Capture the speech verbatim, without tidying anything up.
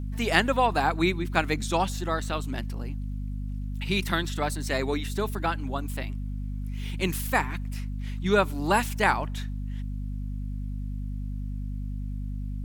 At the end of all that, we, we've kind of exhausted ourselves mentally. He turns to us and says, well, you've still forgotten one thing. In fact, you have left out